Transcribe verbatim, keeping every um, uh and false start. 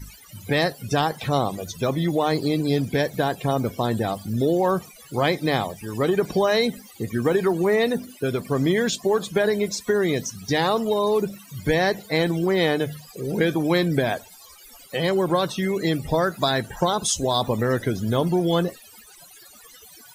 bet dot com. That's W Y N N bet dot com to find out more right now. If you're ready to play, if you're ready to win, they're the premier sports betting experience. Download, bet, and win with WynnBET. And we're brought to you in part by PropSwap, America's number one